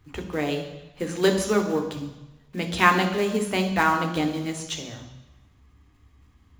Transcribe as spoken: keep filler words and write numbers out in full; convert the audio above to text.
to grey. His lips were working. Mechanically he sank down again in his chair.